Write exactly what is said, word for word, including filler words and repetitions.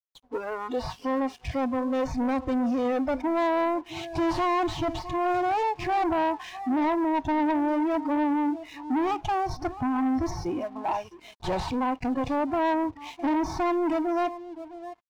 world is full of trouble, there's nothing here but woe. 'Tis hardships, toil, and trouble, no matter where you go. We cast upon the sea of life, just like a little boat, and some get wrecked,